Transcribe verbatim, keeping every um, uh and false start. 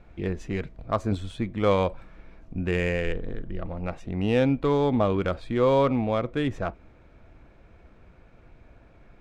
y es decir, hacen su ciclo de, digamos, nacimiento, maduración, muerte y se